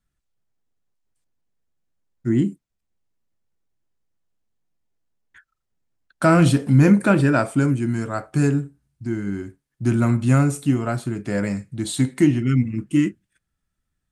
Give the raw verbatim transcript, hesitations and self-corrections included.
Oui. Quand j'ai, même quand j'ai la flemme, je me rappelle de, de l'ambiance qu'il y aura sur le terrain, de ce que je vais manquer.